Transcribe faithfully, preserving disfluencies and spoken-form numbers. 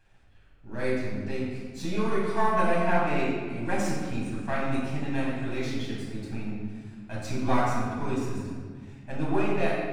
Right, and think so you'll recall that I have a, a recipe for finding the kinematic relationships between uh, two blocks in the Pauli system. And the way that